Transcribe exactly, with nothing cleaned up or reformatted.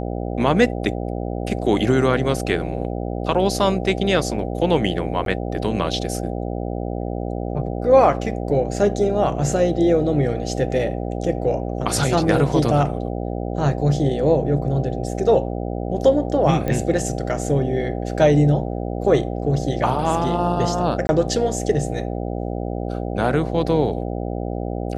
豆って結構いろいろありますけれども、太郎さん的にはその好みの豆ってどんな味です？僕は結構最近は浅入りを飲むようにしてて、結構浅入り、なるほどなるほど、はい、コーヒーをよく飲んでるんですけど、もともとはエスプレッソとかそういう深入りの濃いコーヒーが好きでした。だからどっちも好きですね。なるほど。